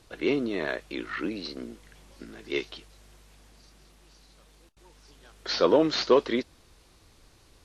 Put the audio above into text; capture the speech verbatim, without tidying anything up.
творение и жизнь навеки. Псалом сто тридцать.